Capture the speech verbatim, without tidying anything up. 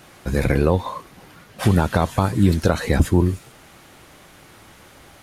de reloj, una capa y un traje azul.